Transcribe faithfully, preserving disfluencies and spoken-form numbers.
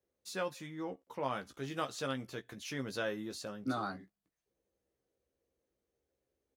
sell to your clients? Because you're not selling to consumers, are you? You're selling to... No.